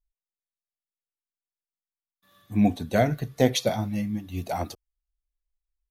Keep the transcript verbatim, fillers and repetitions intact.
We moeten duidelijke teksten aannemen die het aantal